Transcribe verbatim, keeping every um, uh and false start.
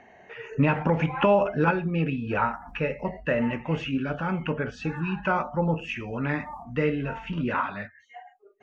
Ne approfittò l'Almería, che ottenne così la tanto perseguita promozione del filiale.